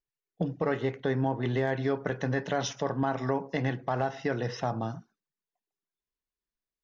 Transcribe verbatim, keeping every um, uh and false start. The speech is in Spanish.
Un proyecto inmobiliario pretende transformarlo en el Palacio Lezama.